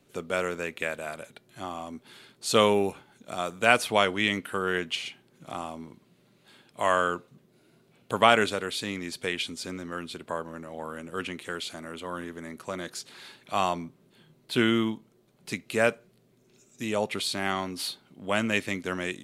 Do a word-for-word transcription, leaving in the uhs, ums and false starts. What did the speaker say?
the better they get at it. Um, so uh, that's why we encourage um, our providers that are seeing these patients in the emergency department or in urgent care centers or even in clinics um, to to get the ultrasounds when they think there may